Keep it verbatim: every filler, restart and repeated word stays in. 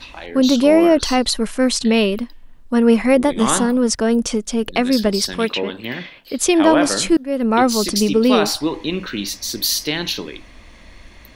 When daguerreotypes were first made, when we heard that the sun was going to take everybody's portrait, it seemed However, almost too great a marvel to be believed. Will increase substantially.